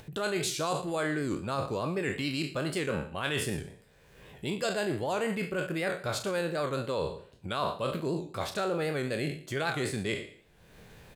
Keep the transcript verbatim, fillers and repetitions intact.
Electronic shop వాళ్ళు నాకు అమ్మిన టీవీ పనిచేయడం మానేసింది. ఇంకా దాని వారంటీ ప్రక్రియ కష్టమైనది అవడంతో నా బతుకు కష్టాలమయమైందని చిరాకేసింది.